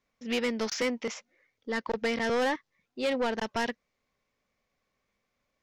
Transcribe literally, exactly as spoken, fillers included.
viven docentes, la cooperadora y el guardaparques.